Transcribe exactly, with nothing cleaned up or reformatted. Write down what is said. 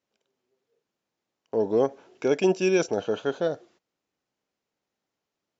ого как интересно ха ха ха